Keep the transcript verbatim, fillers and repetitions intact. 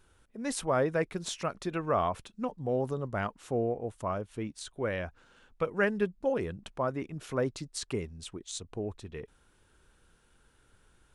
In this way they constructed a raft not more than about four or five feet square, but rendered buoyant by the inflated skins which supported it.